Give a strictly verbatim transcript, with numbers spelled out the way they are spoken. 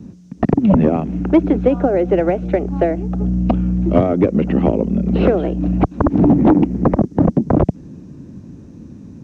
Yeah. Mister Ziegler is at a restaurant, sir. Uh, get Mister Holloman then. Surely.